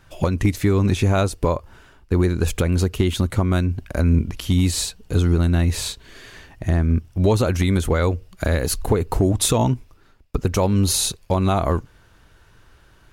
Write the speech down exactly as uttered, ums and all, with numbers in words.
haunted feeling that she has, but the way that the strings occasionally come in and the keys is really nice. Um, Was That a Dream as well? Uh, it's quite a cold song, but the drums on that are